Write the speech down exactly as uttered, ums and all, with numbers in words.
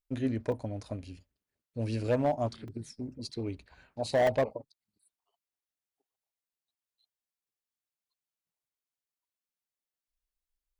dinguerie l'époque qu'on est en train de vivre. On vit vraiment un truc de fou historique. On s'en rend pas compte.